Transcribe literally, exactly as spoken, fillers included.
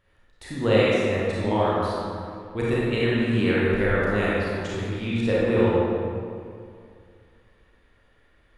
two legs, and two arms, with an intermediary pair of limbs which could be used at will.